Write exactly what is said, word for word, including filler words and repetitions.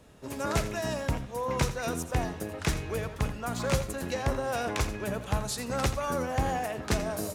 Nothing holds us back. We're putting our show together. We're polishing up our act.